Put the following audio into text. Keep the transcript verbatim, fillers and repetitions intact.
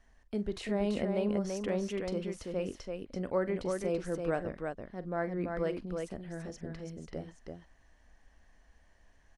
In betraying, in betraying a nameless, a nameless stranger, stranger to his, to his fate, in order, in to, order save to save her brother, brother had Marguerite, Marguerite Blakeney sent her husband to his death. death.